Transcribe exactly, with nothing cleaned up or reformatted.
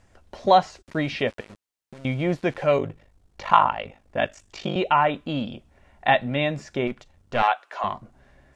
plus free shipping when you use the code TIE, that's T I E, at manscaped dot com.